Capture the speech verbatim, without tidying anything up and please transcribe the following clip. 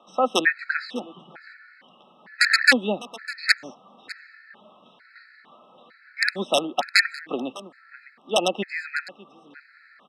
face à l'éducation. Viens. Vous saluez. Prenez. Il y en a qui disent